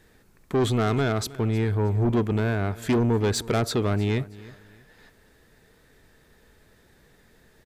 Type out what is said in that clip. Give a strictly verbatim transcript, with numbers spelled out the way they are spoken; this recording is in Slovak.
Poznáme aspoň jeho hudobné a filmové spracovanie.